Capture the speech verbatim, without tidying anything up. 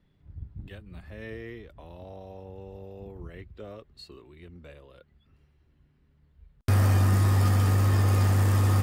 Getting the hay all raked up so that we can bale it.